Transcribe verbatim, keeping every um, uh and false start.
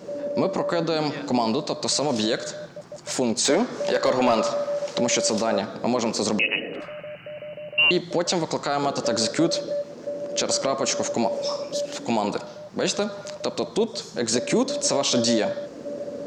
Ми прокидаємо команду, тобто сам об'єкт, функцію, як аргумент, тому що це дані, ми можемо це зробити. І потім викликаємо метод execute через крапочку в, кома... в команди. Бачите? Тобто тут execute – це ваша дія.